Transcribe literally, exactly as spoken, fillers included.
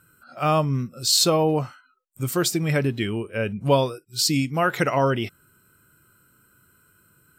Um, so the first thing we had to do, and well, see, Mark had already